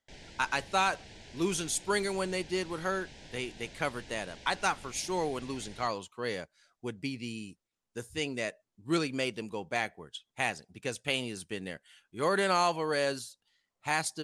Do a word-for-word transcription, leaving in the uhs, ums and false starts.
I, I thought losing Springer when they did would hurt. They they covered that up. I thought for sure when losing Carlos Correa would be the the thing that really made them go backwards. Hasn't, because Pena has been there. Yordan Alvarez has to